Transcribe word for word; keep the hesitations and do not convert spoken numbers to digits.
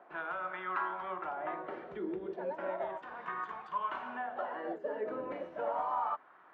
เธอไม่รู้อะไรดูทั้งเธอให้เธอคิดถึงทนนะแต่เธอก็ไม่สน